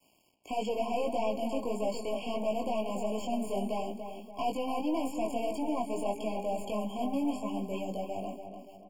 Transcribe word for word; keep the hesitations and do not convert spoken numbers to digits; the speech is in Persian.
تجربه‌های دردناک گذشته همواره در نظرشان زنده‌اند. آدرنالین از خاطراتی محافظت کرده است که آنها نمی‌خواهند به یاد آورند.